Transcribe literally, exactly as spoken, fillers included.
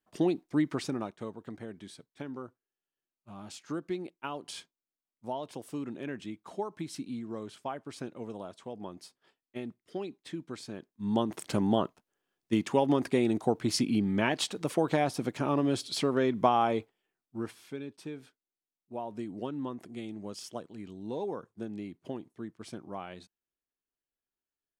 zero point three percent in October compared to September. Uh, stripping out volatile food and energy, core P C E rose five percent over the last twelve months and zero point two percent month to month. The twelve-month gain in core P C E matched the forecast of economists surveyed by Refinitiv, while the one-month gain was slightly lower than the zero point three percent rise.